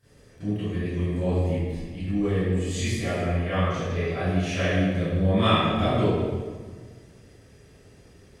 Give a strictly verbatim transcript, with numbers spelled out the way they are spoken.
appunto vede coinvolti i due musicisti Alan Yancha e Ali Shaheed Muhammad. Intanto